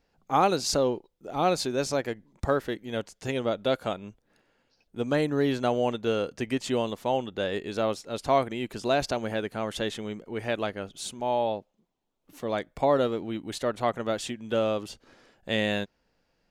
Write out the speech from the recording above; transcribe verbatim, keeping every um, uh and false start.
Honest, so honestly, that's like a perfect, you know, thinking about duck hunting. The main reason I wanted to to get you on the phone today is I was I was talking to you because last time we had the conversation, we we had like a small, for like part of it, we, we started talking about shooting doves, and